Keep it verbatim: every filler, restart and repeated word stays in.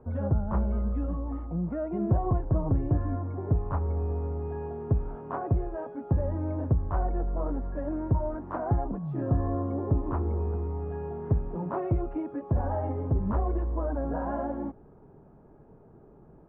just me and you. And girl, you know it's gonna be easy. I cannot pretend, I just wanna spend more time with you. The way you keep it tight, you know just what I like.